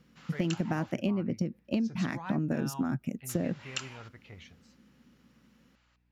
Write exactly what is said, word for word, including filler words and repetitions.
think about the innovative impact on those markets. So